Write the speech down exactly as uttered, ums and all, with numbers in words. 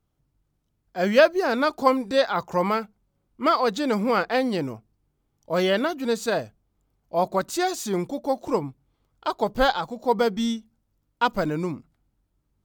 Awia bi a na kɔm de akrɔma ma ɔgye ne ho a ɛnye no, ɔyɛɛ n'adwene sɛ ɔkɔte ase nkokɔ kurom akɔpɛ akokɔ ba bi apa n'anom.